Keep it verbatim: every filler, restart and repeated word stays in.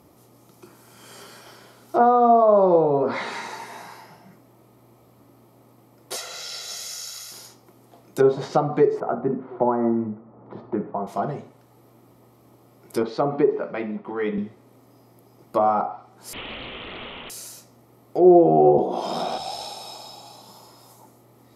Oh. There was just some bits that I didn't find, just didn't find funny. There were some bits that made me grin, but oh.